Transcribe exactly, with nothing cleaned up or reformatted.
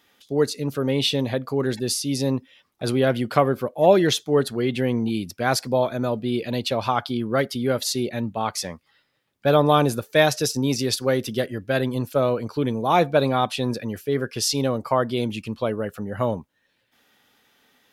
Sports Information headquarters this season, as we have you covered for all your sports wagering needs: basketball, M L B, N H L hockey, right to U F C and boxing. BetOnline is the fastest and easiest way to get your betting info, including live betting options and your favorite casino and card games you can play right from your home.